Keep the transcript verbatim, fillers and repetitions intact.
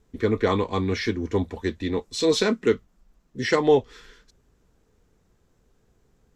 piano piano hanno ceduto un pochettino. Sono sempre, diciamo,